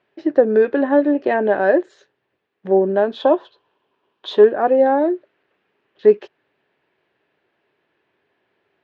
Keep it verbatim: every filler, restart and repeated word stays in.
Bezeichnet der Möbelhandel gerne als Wohnlandschaft, Chill-Areal, Rec